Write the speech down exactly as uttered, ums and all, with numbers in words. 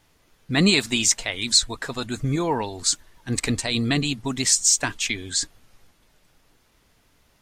Many of these caves were covered with murals and contain many Buddhist statues.